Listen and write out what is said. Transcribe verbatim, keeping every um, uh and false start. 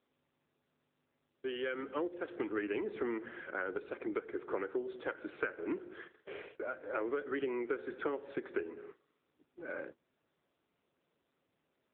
The um, Old Testament readings from uh, the second book of Chronicles, chapter seven, uh, reading verses twelve to sixteen. Uh,